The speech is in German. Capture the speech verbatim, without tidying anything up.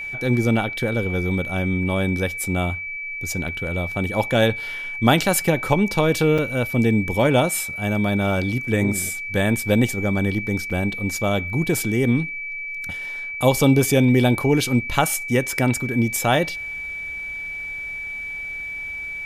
Irgendwie so eine aktuellere Version mit einem neuen sechzehner, bisschen aktueller, fand ich auch geil. Mein Klassiker kommt heute äh, von den Broilers, einer meiner Lieblingsbands, wenn nicht sogar meine Lieblingsband, und zwar Gutes Leben. Auch so ein bisschen melancholisch und passt jetzt ganz gut in die Zeit.